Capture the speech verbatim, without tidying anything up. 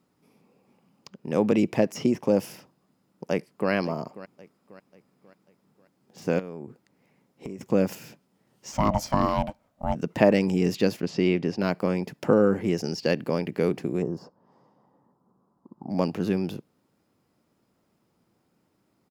Nobody pets Heathcliff like Grandma. So Heathcliff, satisfied with the petting he has just received, is not going to purr. He is instead going to go to his, one presumes,